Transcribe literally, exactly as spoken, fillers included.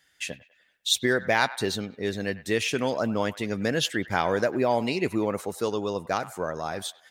Spirit baptism is an additional anointing of ministry power that we all need if we want to fulfill the will of God for our lives.